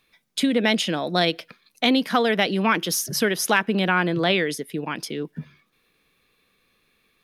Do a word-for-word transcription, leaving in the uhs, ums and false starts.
two-dimensional, like any color that you want, just sort of slapping it on in layers if you want to.